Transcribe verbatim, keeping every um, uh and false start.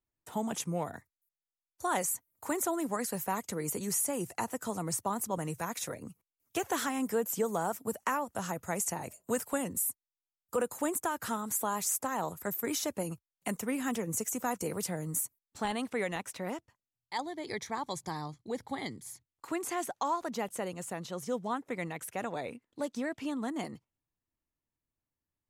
so much more. Plus, Quince only works with factories that use safe, ethical, and responsible manufacturing. Get the high-end goods you'll love without the high price tag with Quince. Go to quince.com slash style for free shipping and three sixty-five day returns. Planning for your next trip? Elevate your travel style with Quince. Quince has all the jet-setting essentials you'll want for your next getaway, like European linen,